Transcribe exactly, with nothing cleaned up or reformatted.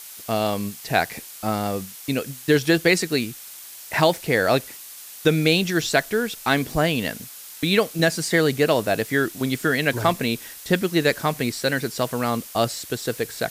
um, tech. Uh, you know, there's just basically healthcare, like the major sectors I'm playing in. But you don't necessarily get all of that. If you're when if you're in a right. company, typically that company centers itself around a specific sector.